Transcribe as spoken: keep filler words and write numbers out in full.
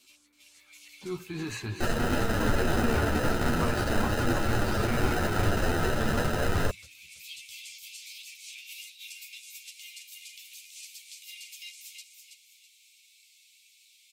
Two physicists